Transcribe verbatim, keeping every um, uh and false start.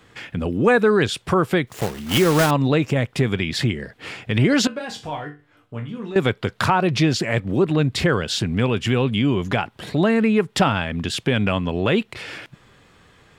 And the weather is perfect for year-round lake activities here. And here's the best part. When you live at the cottages at Woodland Terrace in Milledgeville, you have got plenty of time to spend on the lake.